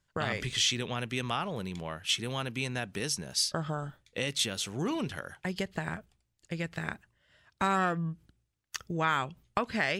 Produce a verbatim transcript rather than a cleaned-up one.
Right. Um, because she didn't want to be a model anymore. She didn't want to be in that business. Uh-huh. It just ruined her. I get that. I get that. Um, wow. Okay.